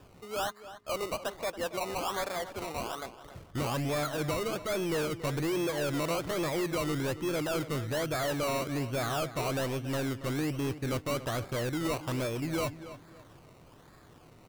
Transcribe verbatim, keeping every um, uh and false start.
الانتخابات لأن العمر عشرين عاما. نعم، ودولة صابرين مرة نعود على الوتيرة الآن تزداد على نزاعات على مجمل صليب خلافات عشائرية حمائرية